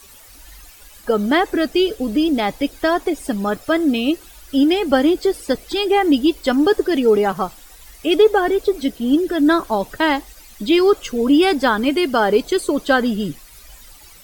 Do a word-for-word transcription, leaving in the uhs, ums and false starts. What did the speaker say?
कम्मै प्रति उ'दी नैतिकता ते समर्पण ने इ'नें ब'रें च सच्चें गै मिगी चंभत करी ओड़ेआ हा। एह्दे बारे च जकीन करना औखा ऐ जे ओह् छोड़ियै जाने दे बारे च सोचा दी ही।